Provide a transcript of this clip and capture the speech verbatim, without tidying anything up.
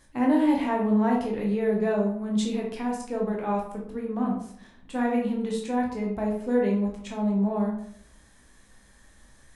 Anna had had one like it a year ago, when she had cast Gilbert off for three months, driving him distracted by flirting with Charlie Moore.